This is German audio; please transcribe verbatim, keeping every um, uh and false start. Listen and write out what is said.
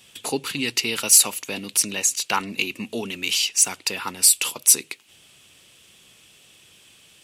proprietäre Software nutzen lässt, dann eben ohne mich, sagte Hannes trotzig.